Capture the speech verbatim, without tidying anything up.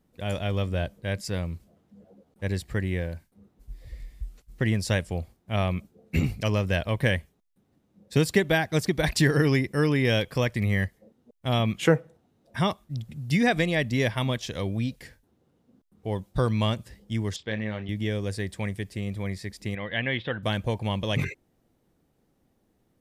I, I love that. That's um, that is pretty uh, pretty insightful. Um, I love that. Okay, so let's get back. Let's get back to your early early uh, collecting here. Um, sure. How do you have any idea how much a week or per month you were spending on Yu-Gi-Oh? Let's say twenty fifteen, twenty sixteen, or I know you started buying Pokemon, but like